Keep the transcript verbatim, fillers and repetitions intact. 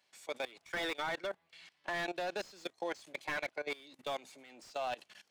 for the trailing idler, and uh, this is of course mechanically done from inside.